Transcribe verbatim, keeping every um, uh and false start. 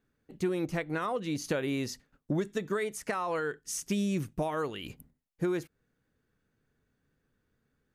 doing technology studies with the great scholar Steve Barley, who is